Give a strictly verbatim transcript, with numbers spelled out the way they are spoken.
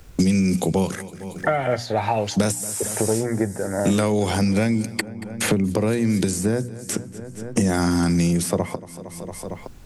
مين كبار. آه الصراحة بس أسطوريين جدا. آه. لو هنرنك في البرايم بالذات يعني صراحة